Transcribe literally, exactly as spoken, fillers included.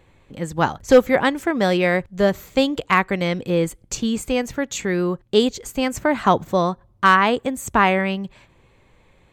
as well. So if you're unfamiliar, the THINK acronym is T stands for true, H stands for helpful, I inspiring,